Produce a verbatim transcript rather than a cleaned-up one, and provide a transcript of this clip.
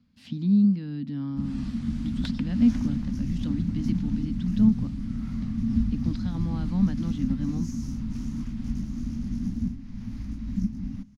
feeling, euh, d'un, de tout ce qui va avec, quoi. T'as pas juste envie de baiser pour baiser tout le temps, quoi. Et contrairement à avant, maintenant j'ai vraiment